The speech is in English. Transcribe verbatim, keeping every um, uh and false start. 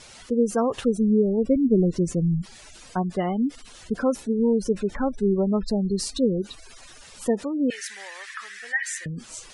The result was a year of invalidism, and then, because the rules of recovery were not understood, several years more of convalescence.